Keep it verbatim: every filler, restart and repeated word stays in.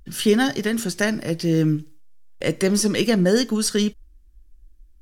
fjender i den forstand, at, øh, at dem, som ikke er med i Guds rige,